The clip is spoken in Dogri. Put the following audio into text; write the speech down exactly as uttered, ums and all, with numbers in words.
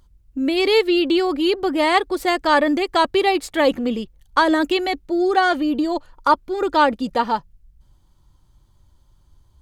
मेरे वीडियो गी बगैर कुसै कारण दे कापीराइट स्ट्राइक मिली, हालां के में पूरा वीडियो आपूं रिकार्ड कीता हा।